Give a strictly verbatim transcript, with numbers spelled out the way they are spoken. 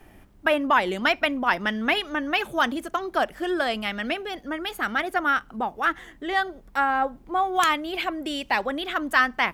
เป็นบ่อยหรือไม่เป็นบ่อยมันไม่มันไม่ควรที่จะต้องเกิดขึ้นเลยไงมันไม่มันไม่สามารถที่จะมาบอกว่าเรื่องเอ่อเมื่อวานนี้ทำดีแต่วันนี้ทำจานแตก